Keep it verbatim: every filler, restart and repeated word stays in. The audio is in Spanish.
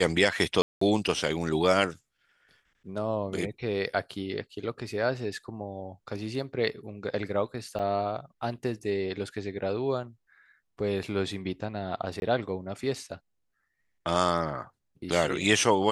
¿En viajes todos juntos a algún lugar? No, Eh, mire que aquí, aquí lo que se hace es como casi siempre un gra- el grado que está antes de los que se gradúan, pues los invitan a, a hacer algo, a una fiesta. ah, Y claro. sí, ¿Y eso vos